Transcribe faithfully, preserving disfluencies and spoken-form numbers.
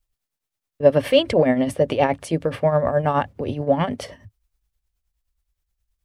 You have a faint awareness that the acts you perform are not what you want.